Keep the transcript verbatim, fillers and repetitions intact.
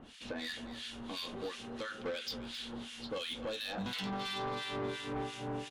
second, uh, fourth, third frets. So you play that.